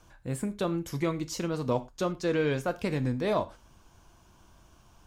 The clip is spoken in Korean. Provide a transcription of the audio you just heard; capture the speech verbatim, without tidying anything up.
네, 승점 두 경기 치르면서 넉 점째를 쌓게 됐는데요.